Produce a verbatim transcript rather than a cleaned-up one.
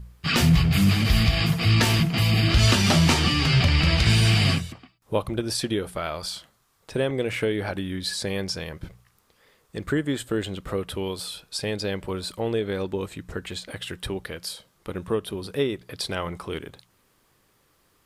Welcome to the Studio Files. Today I'm going to show you how to use SansAmp. In previous versions of Pro Tools, SansAmp was only available if you purchased extra toolkits, but in Pro Tools eight it's now included.